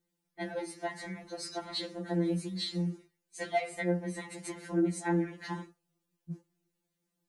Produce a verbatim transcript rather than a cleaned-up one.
Louis Baton to Scholarship Organization selects a representative from Miss America.